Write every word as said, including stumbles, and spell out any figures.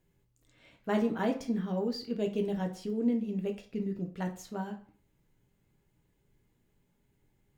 Weil im alten Haus über Generationen hinweg genügend Platz war,